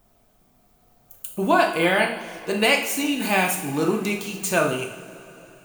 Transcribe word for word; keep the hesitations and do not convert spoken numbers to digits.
What, Aaron? The next scene has Little Dicky telling